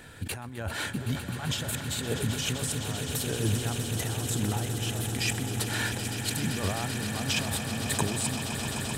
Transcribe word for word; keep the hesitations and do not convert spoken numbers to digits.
Die kam ja die mannschaftliche Geschlossenheit, die haben mit Herz und Leidenschaft gespielt. Die überragende Mannschaft mit großen